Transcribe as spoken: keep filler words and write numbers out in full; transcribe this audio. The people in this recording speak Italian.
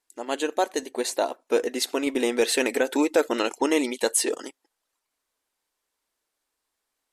La maggior parte di questa app è disponibile in versione gratuita con alcune limitazioni.